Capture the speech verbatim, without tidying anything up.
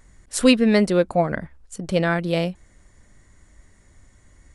"Sweep him into a corner," said Thénardier.